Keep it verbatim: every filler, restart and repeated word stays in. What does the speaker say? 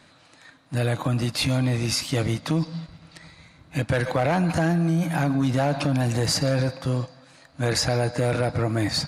dalla condizione di schiavitù e per quaranta anni ha guidato nel deserto verso la terra promessa.